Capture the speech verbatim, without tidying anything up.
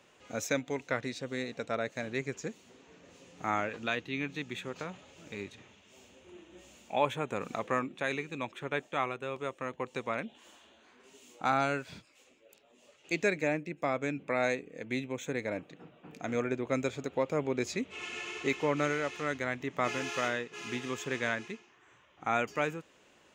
Sample কাঠ হিসাবে এটা তারা এখানে রেখেছে। আর লাইটিংয়ের যে বিষয়টা এই যে অসাধারণ, আপনারা চাইলে কিন্তু নকশাটা একটু আলাদাভাবে আপনারা করতে পারেন। আর এটার গ্যারান্টি পাবেন প্রায় বিশ বছরের গ্যারান্টি। আমি অলরেডি দোকানদারের সাথে কথা বলেছি, এই কর্নারের আপনারা গ্যারান্টি পাবেন প্রায় বিশ বছরের গ্যারান্টি। আর প্রাইস